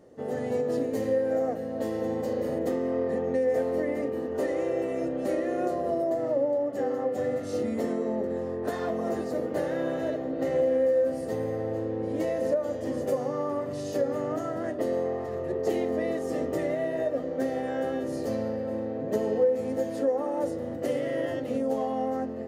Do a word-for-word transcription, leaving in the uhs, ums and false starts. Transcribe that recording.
Trust anyone.